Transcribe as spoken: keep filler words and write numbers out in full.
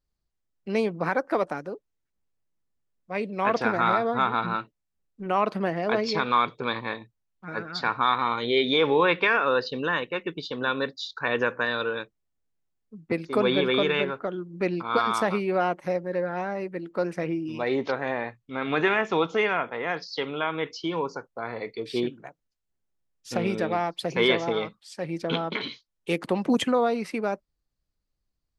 नहीं, भारत का बता दो भाई, नॉर्थ अच्छा में हाँ है हाँ भाई। हाँ हाँ। नॉर्थ में है भाई अच्छा ये। नॉर्थ में है। अच्छा हाँ। हाँ हाँ, ये ये वो है क्या, अ, शिमला है क्या, क्योंकि शिमला मिर्च खाया जाता है और कि बिल्कुल वही वही बिल्कुल रहेगा। बिल्कुल बिल्कुल हाँ सही बात है मेरे भाई, बिल्कुल सही। वही तो है। मैं मुझे मैं सोच ही रहा था यार, शिमला मिर्च ही हो सकता है क्योंकि शिमला। सही हम्म जवाब, सही सही है सही है। जवाब, सही जवाब। एक तुम पूछ लो भाई इसी बात।